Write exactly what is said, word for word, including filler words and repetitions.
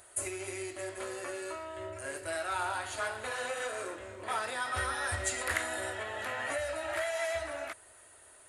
እጠራሻለሁ ማርያም አንቺን